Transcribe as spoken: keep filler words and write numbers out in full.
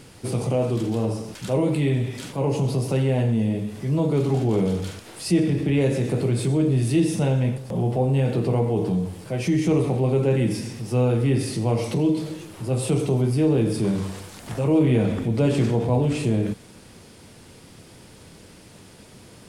Радует глаз. Дороги в хорошем состоянии и многое другое. Все предприятия, которые сегодня здесь с нами, выполняют эту работу. Хочу еще раз поблагодарить за весь ваш труд, за все, что вы делаете. Здоровья, удачи, благополучия.